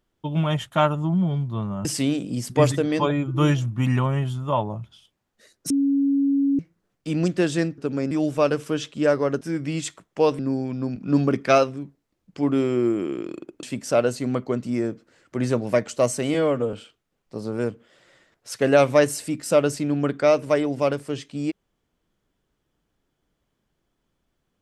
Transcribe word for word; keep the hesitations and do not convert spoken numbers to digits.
jogo mais caro do mundo, não é? Sim, e Dizem que supostamente, foi dois bilhões de dólares. e muita gente também o levar a fasquia agora te diz que pode no, no, no mercado por eh, fixar assim uma quantia, por exemplo, vai custar cem euros, estás a ver? Se calhar vai-se fixar assim no mercado, vai elevar a fasquia